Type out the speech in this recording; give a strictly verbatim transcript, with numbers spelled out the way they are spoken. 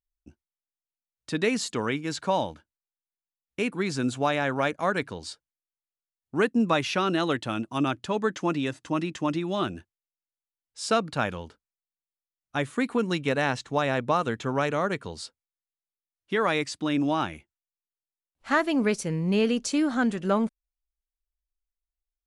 Today's story is called Eight Reasons Why I Write Articles. Written by Sean Ellerton on October twentieth, twenty twenty-one. Subtitled, I frequently get asked why I bother to write articles. Here I explain why. Having written nearly two hundred long